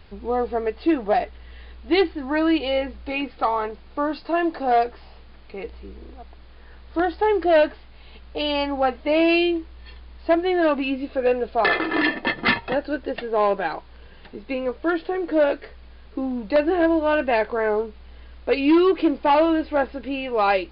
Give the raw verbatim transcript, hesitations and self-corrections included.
learn from it too, but this really is based on first-time cooks. Okay, it's heating up. First-time cooks and what they, something that will be easy for them to follow. That's what this is all about. Is being a first-time cook who doesn't have a lot of background, but you can follow this recipe like